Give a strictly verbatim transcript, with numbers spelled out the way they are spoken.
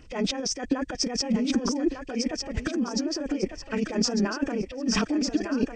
त्यांच्या रस्त्यातला कचऱ्याचा ढीग बघून पर्यटक पटकन बाजूला सरकले आणि त्यांचं नाक आणि तोंड झाकून घेतलं त्यांनी.